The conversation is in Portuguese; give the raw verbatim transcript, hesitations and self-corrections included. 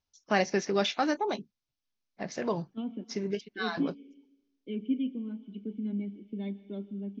Parece coisa que eu gosto de fazer também. Deve ser bom. Nossa, se divertir na eu água. Que, eu queria, como tipo assim, nas minhas cidades próximas aqui.